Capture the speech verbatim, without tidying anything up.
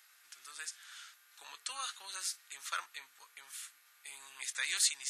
Entonces, como todas cosas en, farm, en, en, en estadios